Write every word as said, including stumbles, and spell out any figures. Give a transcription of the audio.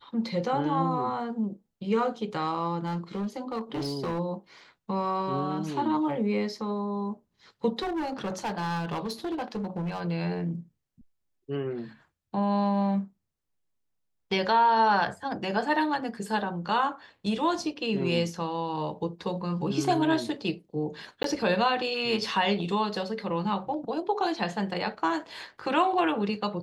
참 음, 대단한 이야기다. 난 그런 생각을 음, 했어. 와, 음, 사랑을 위해서, 보통은 그렇잖아. 러브 스토리 같은 거 보면은, 음, 어, 내가, 사, 내가 사랑하는 그 사람과 이루어지기 음, 위해서 보통은 뭐 희생을 할 음, 수도 있고, 그래서 결말이 음, 잘 이루어져서 결혼하고, 뭐 행복하게 잘 산다. 약간 그런 거를 우리가